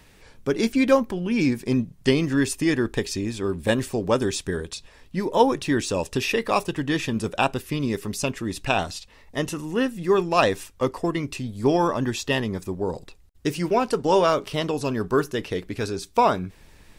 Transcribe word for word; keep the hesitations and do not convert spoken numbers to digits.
But if you don't believe in dangerous theater pixies or vengeful weather spirits, you owe it to yourself to shake off the traditions of apophenia from centuries past and to live your life according to your understanding of the world. If you want to blow out candles on your birthday cake because it's fun,